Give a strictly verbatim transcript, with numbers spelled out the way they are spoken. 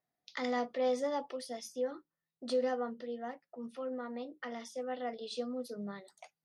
En la presa de possessió, jurava en privat conformement a la seva religió musulmana.